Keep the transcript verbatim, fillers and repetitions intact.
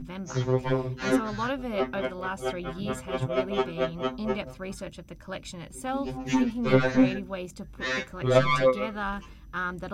November. So a lot of it over the last three years has really been in-depth research of the collection itself, thinking of creative ways to put the collection together um, that